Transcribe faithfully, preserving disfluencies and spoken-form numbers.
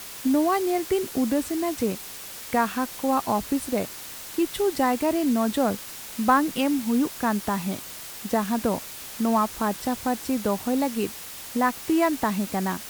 ᱱᱚᱣᱟ ᱧᱮᱞᱛᱮᱧ ᱩᱫᱟᱹᱥᱮᱱᱟ ᱡᱮ ᱜᱟᱦᱟᱠ ᱠᱚᱣᱟᱜ ᱚᱯᱷᱤᱥ ᱨᱮ ᱠᱤᱪᱷᱩ ᱡᱟᱭᱜᱟ ᱨᱮ ᱱᱚᱡᱚᱨ ᱵᱟᱝ ᱮᱢ ᱦᱩᱭᱩᱜ ᱠᱟᱱ ᱛᱟᱦᱮᱸ ᱡᱟᱦᱟᱸ ᱫᱚ ᱱᱚᱣᱟ ᱯᱷᱟᱨᱪᱟᱼᱯᱷᱟᱹᱨᱪᱤ ᱫᱚᱦᱚᱭ ᱞᱟᱹᱜᱤᱫ ᱞᱟᱹᱠᱛᱤᱭᱟᱱ ᱛᱟᱦᱮᱸ ᱠᱟᱱᱟ ᱾